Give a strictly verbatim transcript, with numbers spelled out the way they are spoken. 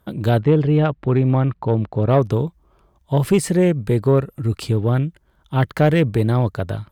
ᱜᱟᱫᱮᱞ ᱨᱮᱭᱟᱜ ᱯᱚᱨᱤᱢᱟᱱ ᱠᱚᱢ ᱠᱚᱨᱟᱣ ᱫᱚ ᱚᱯᱷᱤᱥ ᱨᱮ ᱵᱮᱜᱚᱨ ᱨᱩᱠᱷᱤᱭᱟᱹᱣᱟᱱ ᱟᱴᱠᱟᱨᱮ ᱵᱮᱱᱟᱣ ᱟᱠᱟᱫᱟ ᱾